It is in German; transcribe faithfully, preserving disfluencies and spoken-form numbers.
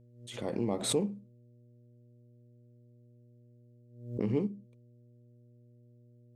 Süßigkeiten magst du? Mhm.